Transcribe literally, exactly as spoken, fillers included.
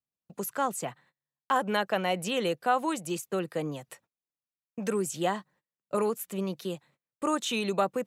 опускался. Однако на деле кого здесь только нет. Друзья, родственники, прочие любопытные